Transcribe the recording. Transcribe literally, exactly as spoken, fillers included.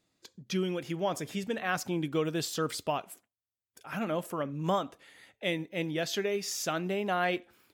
doing what he wants. Like he's been asking to go to this surf spot, I don't know, for a month. And, and yesterday, Sunday night,